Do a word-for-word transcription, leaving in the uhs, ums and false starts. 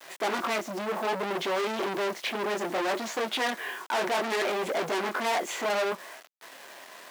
Democrats do hold the majority in both chambers of the legislature. Our governor is a Democrat, so